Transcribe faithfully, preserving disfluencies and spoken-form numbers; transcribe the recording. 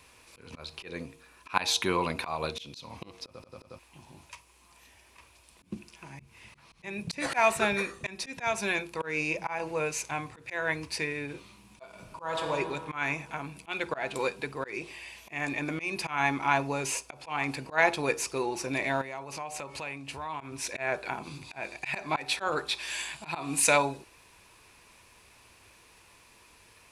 when I was a kid in high school and college and so on. So, Hi. In two thousand, in two thousand three, I was um, preparing to uh, graduate with my um, undergraduate degree. And in the meantime, I was applying to graduate schools in the area. I was also playing drums at, um, at, at my church. Um, so